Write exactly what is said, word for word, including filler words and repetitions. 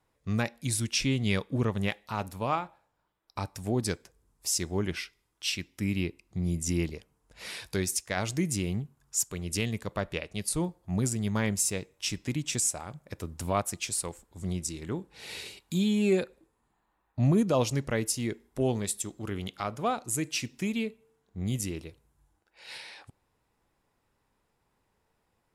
на изучение уровня А два отводят всего лишь четыре недели. То есть каждый день с понедельника по пятницу мы занимаемся четыре часа, это двадцать часов в неделю, и мы должны пройти полностью уровень А два за четыре недели.